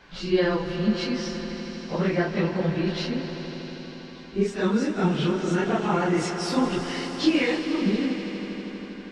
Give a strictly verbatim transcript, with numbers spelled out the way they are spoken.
Dia ouvintes, obrigado pelo convite. Estamos então juntos, né, para falar desse assunto que é, no mínimo,